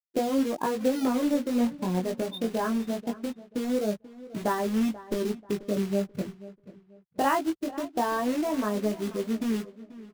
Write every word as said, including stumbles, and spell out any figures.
tendo as demandas do mercado até chegarmos a essa cultura da hiperespecialização. Para dificultar ainda mais a vida dos ricos,